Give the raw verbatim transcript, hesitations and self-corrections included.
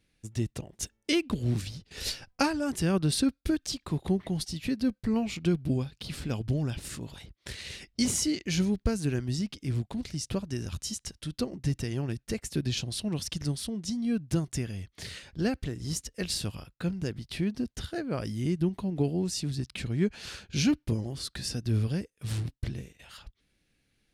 détente et groovy à l'intérieur de ce petit cocon constitué de planches de bois qui fleurbont la forêt. Ici, je vous passe de la musique et vous conte l'histoire des artistes tout en détaillant les textes des chansons lorsqu'ils en sont dignes d'intérêt. La playlist, elle sera comme d'habitude très variée, donc en gros, si vous êtes curieux, je pense que ça devrait vous plaire.